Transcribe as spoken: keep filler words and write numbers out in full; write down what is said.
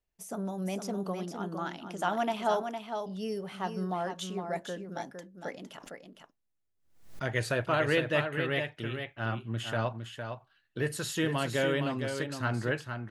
some momentum, some momentum going online, because I want to help, help you have you March have your March record your month record for income. For income. Okay, so if okay, I read so that I read correctly, that correctly um, Michelle, um, Michelle, let's assume let's I go assume in on the six hundred